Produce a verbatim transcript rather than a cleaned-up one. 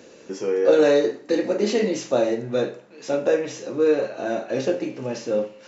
so yeah. Or like teleportation is fine but sometimes apa uh I also think to myself